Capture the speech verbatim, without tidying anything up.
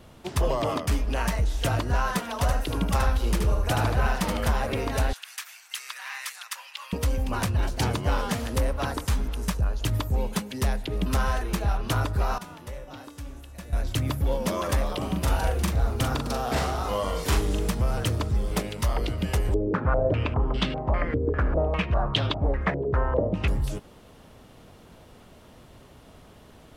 One big night, extra large. Want to park in your garage. Carry that shit, give man a stand. I never see this dance before. Black with Maria Maka. Never see this dance before. Maria Maka.